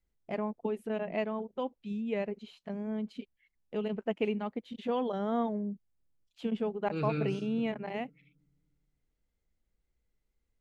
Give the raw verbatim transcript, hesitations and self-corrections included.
Era uma coisa, era uma utopia, era distante. Eu lembro daquele Nokia tijolão, tinha um jogo da Uhum. cobrinha, né?